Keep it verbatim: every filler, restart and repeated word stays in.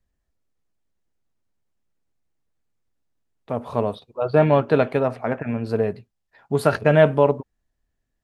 طب خلاص، يبقى زي ما قلت لك كده في الحاجات المنزلية دي، وسخانات برضو.